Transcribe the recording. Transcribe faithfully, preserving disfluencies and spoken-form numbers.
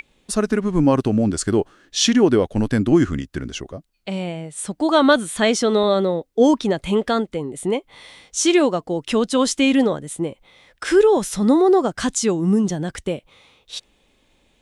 されている部分もあると思うんですけど、資料ではこの点どういうふうに言ってるんでしょうか？えー、そこがまず最初のあの大きな転換点ですね。資料がこう強調しているのはですね、苦労そのものが価値を生むんじゃなくて、